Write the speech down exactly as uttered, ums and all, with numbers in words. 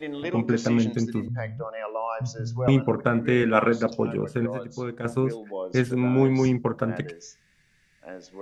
completamente en tus vidas. Muy importante la red de apoyo. O sea, en ese tipo de casos es muy, muy importante que